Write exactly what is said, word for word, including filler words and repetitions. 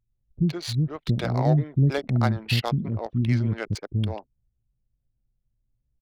Das wirft der Augenblick einen Schatten auf diesen Rezeptor.